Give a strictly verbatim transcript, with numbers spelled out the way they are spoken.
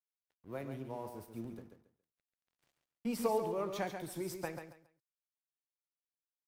when he was a student. He sold WorldCheck to Swiss Bank